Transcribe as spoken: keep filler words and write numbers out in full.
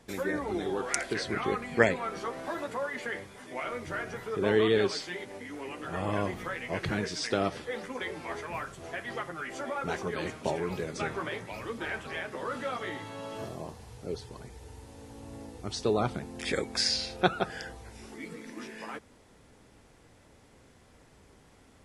Get when they work this with you. Right. So there he is. Oh, all kinds of stuff. Macrame, ballroom dancing. Oh, that was funny. I'm still laughing. Jokes.